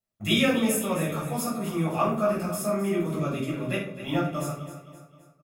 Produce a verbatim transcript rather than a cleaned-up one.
D アニメストアで過去作品を安価でたくさん見ることができるので気になった作品